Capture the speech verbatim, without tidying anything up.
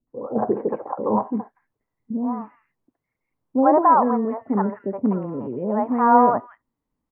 Yeah. What about when this comes to community? Like how